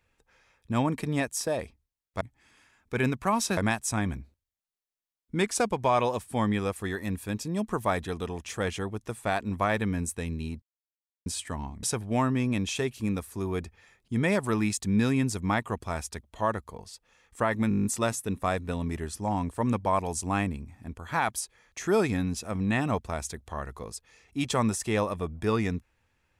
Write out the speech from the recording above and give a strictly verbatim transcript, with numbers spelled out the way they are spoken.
No one can yet say, but, but in the process by Matt Simon. Mix up a bottle of formula for your infant and you'll provide your little treasure with the fat and vitamins they need. Strong. Of warming and shaking the fluid, you may have released millions of microplastic particles, fragments less than five millimeters long, from the bottle's lining, and perhaps trillions of nanoplastic particles, each on the scale of a billion.